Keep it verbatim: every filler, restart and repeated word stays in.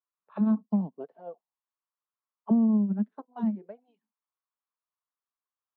ภาพออกแล้วเธอ เออ แล้วทำไมไม่มี